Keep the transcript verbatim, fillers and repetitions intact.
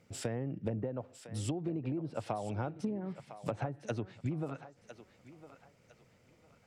Fällen, wenn der noch so wenig Lebenserfahrung hat, ja. was heißt, also wie,